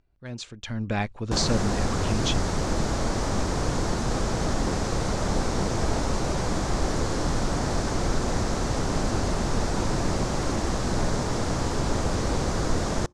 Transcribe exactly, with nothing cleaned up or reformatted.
Ransford turned back with a sudden apprehension.